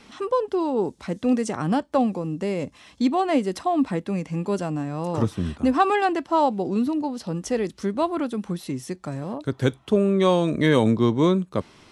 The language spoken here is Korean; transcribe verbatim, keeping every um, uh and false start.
한 번도 발동되지 않았던 건데 이번에 이제 처음 발동이 된 거잖아요. 그렇습니다. 근데 화물연대 파업 뭐 운송고부 전체를 불법으로 좀 볼 수 있을까요? 그러니까 대통령의 언급은 그러니까